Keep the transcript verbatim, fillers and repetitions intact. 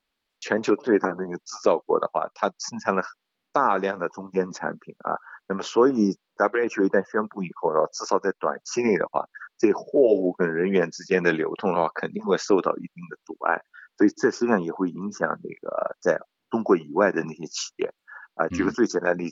全球最大的那个制造国的话，它生产了大量的中间产品啊。那么所以 W H O 一旦宣布以后的话，至少在短期内的话，这货物跟人员之间的流通的话，肯定会受到一定的阻碍。所以这实际上也会影响那个在中国以外的那些企业啊。举个最简单的例子，